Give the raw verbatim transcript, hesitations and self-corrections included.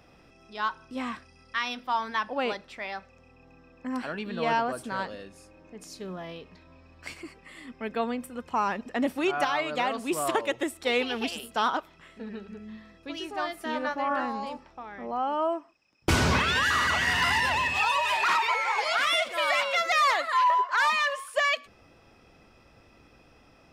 Yup. Yeah. I ain't following that Wait. blood trail. Uh, I don't even know yeah, where the blood trail not. is. It's too late. We're going to the pond, and if we uh, die again, we suck at this game, and we should stop. we Please just don't see another pond. Part. Hello? I'm sick of this! I am sick!